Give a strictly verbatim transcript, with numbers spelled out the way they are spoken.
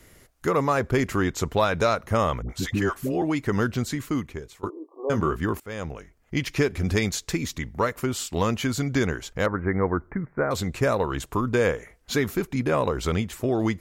Go to my patriot supply dot com and secure four-week emergency food kits for each member of your family. Each kit contains tasty breakfasts, lunches, and dinners, averaging over two thousand calories per day. Save fifty dollars on each four-week